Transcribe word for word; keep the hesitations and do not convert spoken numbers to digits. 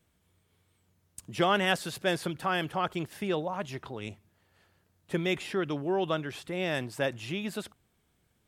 John has to spend some time talking theologically to make sure the world understands that Jesus